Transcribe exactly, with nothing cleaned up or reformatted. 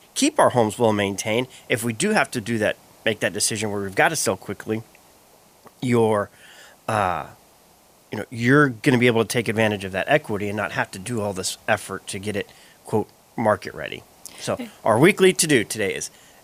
keep our homes well maintained, if we do have to do that, make that decision where we've got to sell quickly, you're, uh, you know, you're going to be able to take advantage of that equity and not have to do all this effort to get it, quote, market ready. So our weekly to-do today is